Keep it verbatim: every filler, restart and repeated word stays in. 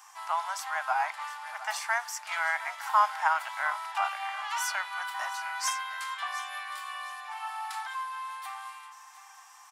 boneless ribeye with a shrimp skewer and compound herb butter, served with veggies.